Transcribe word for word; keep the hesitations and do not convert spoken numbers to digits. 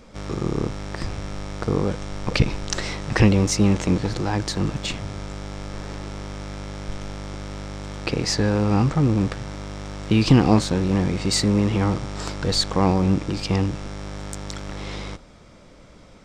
Go. Okay, I couldn't even see anything because it lagged so much. Okay, so I'm probably gonna put, you can also, you know, if you zoom in here by scrolling, you can